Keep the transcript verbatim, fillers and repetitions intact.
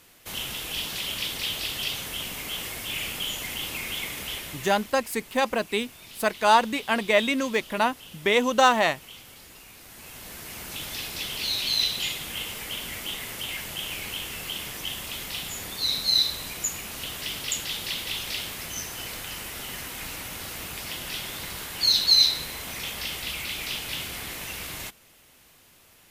ਜਨਤਕ ਸਿੱਖਿਆ ਪ੍ਰਤੀ ਸਰਕਾਰ ਦੀ ਅਣਗਹਿਲੀ ਨੂੰ ਵੇਖਣਾ ਬੇਹੂਦਾ ਹੈ।